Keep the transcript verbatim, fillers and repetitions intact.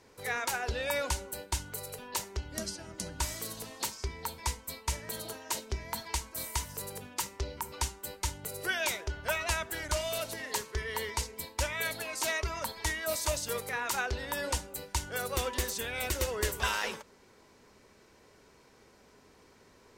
Valeu! Essa mulher vem, ela virou de vez. Tá pensando que eu sou seu cavalinho. Eu vou dizendo e vai.